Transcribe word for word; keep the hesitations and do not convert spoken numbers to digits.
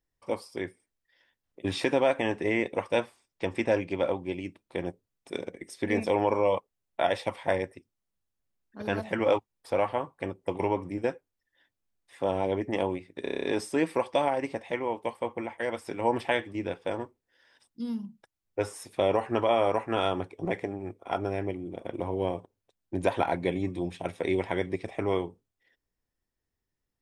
رحتها في الصيف. الشتاء بقى كانت ايه، رحتها في... كان في تلج بقى وجليد، وكانت اكسبيرينس اول مم. مرة اعيشها في حياتي. فكانت الله. حلوة قوي بصراحة، كانت تجربة جديدة، فعجبتني قوي. الصيف رحتها عادي، كانت حلوة وتحفة وكل حاجة، بس اللي هو مش حاجة جديدة، فاهم؟ امم. بس فروحنا بقى، رحنا أماك- أماكن، قعدنا نعمل اللي هو نتزحلق على الجليد ومش عارفة إيه، والحاجات دي كانت حلوة أوي.